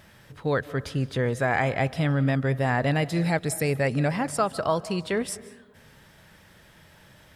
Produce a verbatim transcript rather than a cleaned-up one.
Support for teachers. I, I can remember that. And I do have to say that, you know, hats off to all teachers.